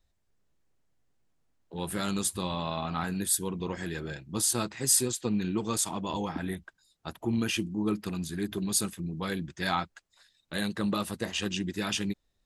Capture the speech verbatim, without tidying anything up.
هو فعلا يا اسطى، انا عن نفسي برضه اروح اليابان، بس هتحس يا اسطى ان اللغه صعبه قوي عليك. هتكون ماشي بجوجل ترانزليتور مثلا في الموبايل بتاعك، ايا كان بقى فاتح شات جي بي تي عشان